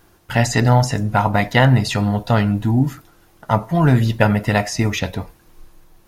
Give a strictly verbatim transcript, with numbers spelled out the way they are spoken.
Précédant cette barbacane et surmontant une douve, un pont-levis permettait l'accès au château.